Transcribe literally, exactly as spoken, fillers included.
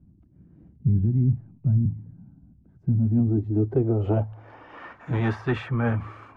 Jeżeli Pani chce nawiązać do tego, że jesteśmy